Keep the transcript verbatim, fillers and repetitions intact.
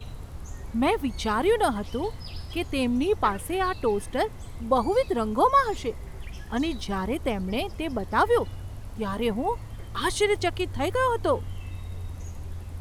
મેં વિચાર્યું ન હતું કે તેમની પાસે આ ટોસ્ટર બહુવિધ રંગોમાં હશે અને જ્યારે તેમણે તે બતાવ્યું ત્યારે હું આશ્ચર્યચકિત થઈ ગયો હતો.